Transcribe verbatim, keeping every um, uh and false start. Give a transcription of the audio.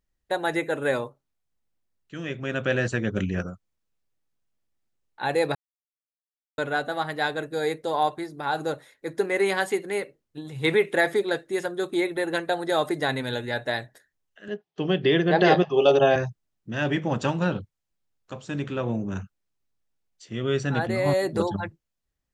क्या मजे कर रहे हो? क्यों, एक महीना पहले ऐसा क्या कर लिया था? अरे भाई, कर रहा था वहां जाकर के। एक तो ऑफिस भाग दौड़, एक तो मेरे यहाँ से इतने हेवी ट्रैफिक लगती है, समझो कि एक डेढ़ घंटा मुझे ऑफिस जाने में लग जाता है। अरे तुम्हें डेढ़ घंटे, यहाँ समझे? पे दो लग रहा है। मैं अभी पहुंचा हूँ घर। कब से निकला हुआ हूँ मैं? छह बजे से निकला हूँ, अभी अरे दो पहुंचा हूँ। घंटे